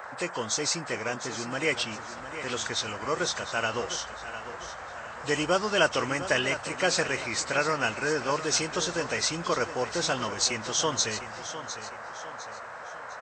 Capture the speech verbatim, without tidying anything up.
Con seis integrantes de un mariachi, de los que se logró rescatar a dos. Derivado de la tormenta eléctrica se registraron alrededor de ciento setenta y cinco reportes al nueve once.